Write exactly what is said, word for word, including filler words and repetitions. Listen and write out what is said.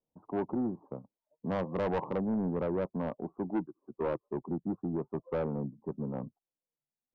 кризиса наше здравоохранение, вероятно, усугубит ситуацию, укрепив ее социальный детерминант.